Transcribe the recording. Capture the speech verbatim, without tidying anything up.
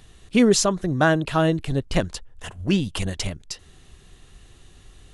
Here is something mankind can attempt that we can attempt.